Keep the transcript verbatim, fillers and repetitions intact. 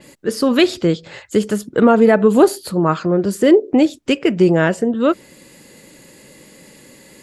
ist so wichtig, sich das immer wieder bewusst zu machen. Und es sind nicht dicke Dinger, es sind wirklich